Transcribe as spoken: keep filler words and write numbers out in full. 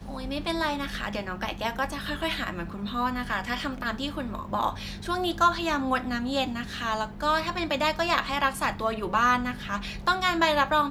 โอ้ยไม่เป็นไรนะคะเดี๋ยวน้องไก่แก้วก็จะค่อยๆหายเหมือนคุณพ่อนะคะถ้าทำตามที่คุณหมอบอกช่วงนี้ก็พยายามงดน้ำเย็นนะคะแล้วก็ถ้าเป็นไปได้ก็อยากให้รักษาตัวอยู่บ้านนะคะต้องการใบรับรอง